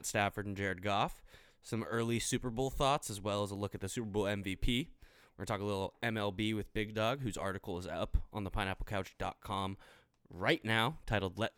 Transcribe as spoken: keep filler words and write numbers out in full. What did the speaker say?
Stafford and Jared Goff, some early Super Bowl thoughts, as well as a look at the Super Bowl M V P. We're going to talk a little M L B with Big Dog, whose article is up on the pineapple couch dot com right now, titled Let